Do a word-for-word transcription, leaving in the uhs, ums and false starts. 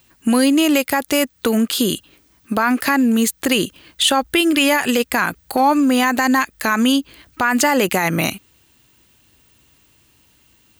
ᱢᱟᱹᱭᱱᱟᱹ ᱞᱮᱠᱟᱛᱮ ᱛᱩᱝᱠᱷᱤ ᱵᱟᱝᱠᱷᱟᱱ ᱢᱤᱥᱛᱨᱤ ᱥᱚᱯᱤᱝ ᱨᱮᱭᱟᱜ ᱞᱮᱠᱟ ᱠᱚᱢ ᱢᱮᱭᱟᱫᱟᱱᱟᱜ ᱠᱟᱹᱢᱤ ᱯᱟᱸᱡᱟ ᱞᱮᱜᱟᱭ ᱢᱮ ᱾